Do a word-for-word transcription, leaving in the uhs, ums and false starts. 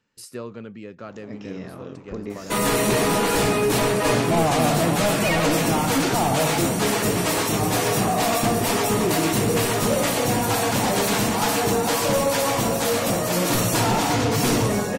still gonna be a goddamn okay, unanimous vote to get his part out.